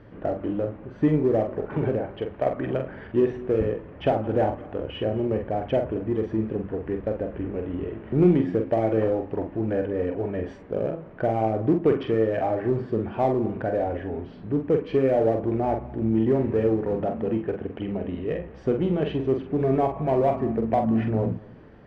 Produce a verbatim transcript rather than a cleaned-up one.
acceptabilă, singura propunere acceptabilă este cea dreaptă, și anume ca acea clădire să intre în proprietatea primăriei. Nu mi se pare o propunere onestă ca după ce a ajuns în halul în care a ajuns, după ce au adunat un milion de euro datorii către primărie, să vină și să spună: nu, acum luați-l pe patruzeci și nouă